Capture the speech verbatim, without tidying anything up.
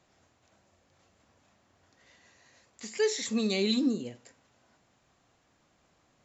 ты слышишь меня или нет